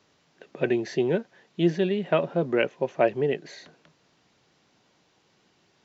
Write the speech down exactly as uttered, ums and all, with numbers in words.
the budding singer easily held her breath for five minutes